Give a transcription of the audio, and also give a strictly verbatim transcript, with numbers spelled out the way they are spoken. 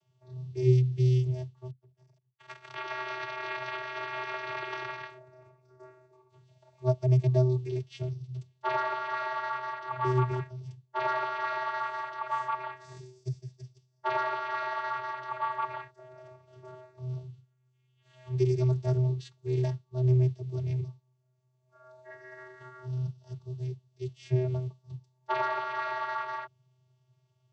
What make a double election? Hindi ka magtarong mag-eskwela, manimay tabunin mo. Ako kay teacher man ko.